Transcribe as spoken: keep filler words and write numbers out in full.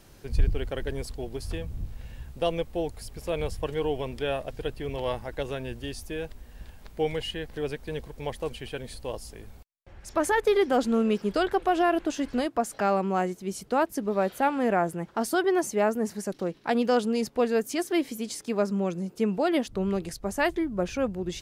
На территории Карагандинской области. Данный полк специально сформирован для оперативного оказания действия, помощи при возникновении крупномасштабных чрезвычайных ситуаций. Спасатели должны уметь не только пожары тушить, но и по скалам лазить, ведь ситуации бывают самые разные, особенно связанные с высотой. Они должны использовать все свои физические возможности, тем более, что у многих спасателей большое будущее.